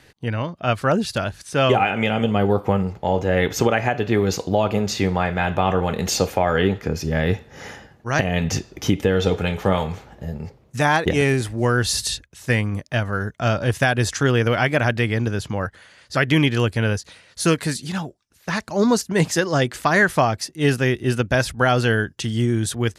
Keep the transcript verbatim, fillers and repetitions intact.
you know, uh, for other stuff. So yeah, I mean, I'm in my work one all day. So what I had to do was log into my Mad Botter one in Safari, because yay, right, and keep theirs open in Chrome. And that yeah. is worst thing ever. Uh, if that is truly the way, I got to dig into this more. So I do need to look into this. So, because, you know, that almost makes it like Firefox is the is the best browser to use with,